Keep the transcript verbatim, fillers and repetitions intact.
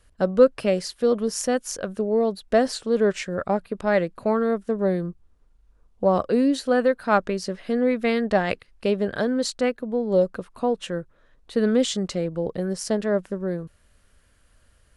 A bookcase filled with sets of the world's best literature occupied a corner of the room, while ooze leather copies of Henry Van Dyke gave an unmistakable look of culture to the mission table in the center of the room.